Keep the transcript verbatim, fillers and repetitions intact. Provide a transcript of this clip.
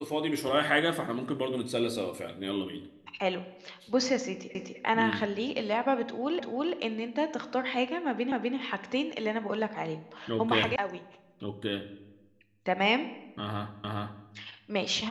فاضي مش ورايا حاجة، فاحنا ممكن برضو نتسلى سوا فعلا، يلا بينا. حلو. بص يا سيدي، انا امم. هخليه اللعبه بتقول تقول ان انت تختار حاجه ما بين ما بين الحاجتين اللي انا بقول لك عليهم. هما اوكي. حاجات قوي. اوكي. تمام. اها اها. ماشي.